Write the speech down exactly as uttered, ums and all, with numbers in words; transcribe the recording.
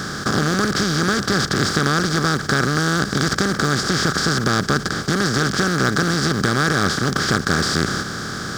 عموماً چھِ یِمَے ٹٮ۪سٹ اِستعمال یِوان کرنہٕ یِتھ کٔنۍ کٲنٛسہِ تہِ شخصَس باپتھ ییٚمِس دِلچَن رگن ہٕنٛزِ بٮ۪مارِ آسنُک شک آسہِ